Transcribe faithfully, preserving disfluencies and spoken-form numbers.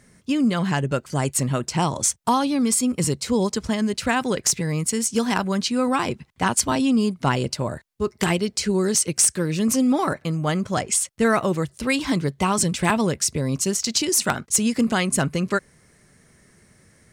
You know how to book flights and hotels. All you're missing is a tool to plan the travel experiences you'll have once you arrive. That's why you need Viator. Book guided tours, excursions, and more in one place. There are over three hundred thousand travel experiences to choose from, so you can find something for